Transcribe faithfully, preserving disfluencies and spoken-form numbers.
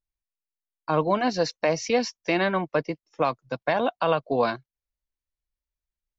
Algunes espècies tenen un petit floc de pèl a la cua.